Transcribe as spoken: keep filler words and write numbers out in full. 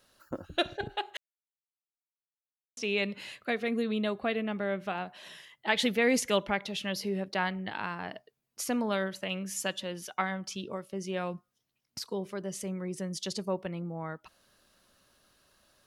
And quite frankly, we know quite a number of uh, actually very skilled practitioners who have done uh, similar things such as R M T or physio school for the same reasons, just of opening more.